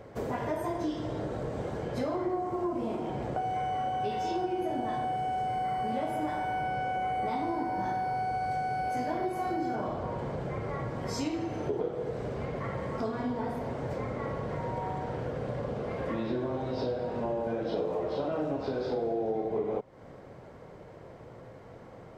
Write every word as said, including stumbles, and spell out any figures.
高崎上毛高原、越後湯沢、浦佐、長岡、燕三条、終止まります。にじゅうまんにん線の電車は車内の清掃をこれから